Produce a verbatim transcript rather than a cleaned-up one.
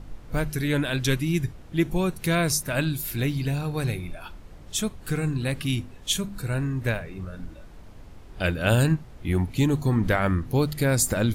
باتريون الجديد لبودكاست ألف ليلة وليلة. شكرا لك، شكرا دائما. الآن يمكنكم دعم بودكاست ألف